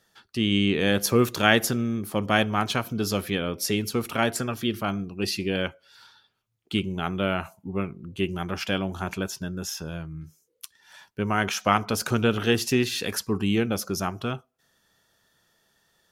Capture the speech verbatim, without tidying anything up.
die äh, zwölf dreizehn von beiden Mannschaften, das ist auf jeden Fall zehn zwölf dreizehn auf jeden Fall eine richtige Gegeneinander, über, Gegeneinanderstellung hat letzten Endes. Ähm, bin mal gespannt, das könnte richtig explodieren, das Gesamte.